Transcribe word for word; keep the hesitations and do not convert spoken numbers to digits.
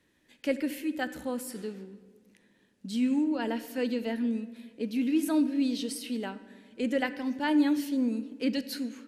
Quelque fuite atroce de vous. Du houx à la feuille vernie, et du luisant buis je suis là, et de la campagne infinie, et de tout.